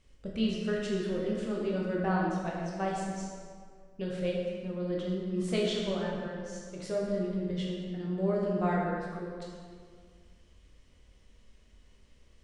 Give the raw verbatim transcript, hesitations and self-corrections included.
But these virtues were infinitely overbalanced by his vices. No faith, no religion, insatiable avarice, exorbitant ambition, and a more than barbarous cruelty.